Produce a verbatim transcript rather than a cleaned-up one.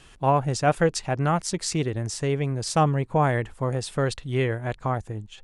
All his efforts had not succeeded in saving the sum required for his first year at Carthage.